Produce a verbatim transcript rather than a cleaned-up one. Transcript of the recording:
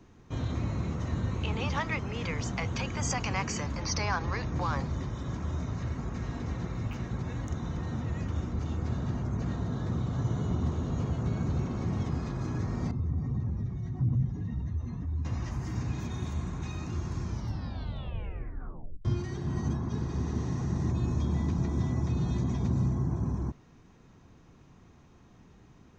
In eight hundred meters, take the second exit and stay on Route one.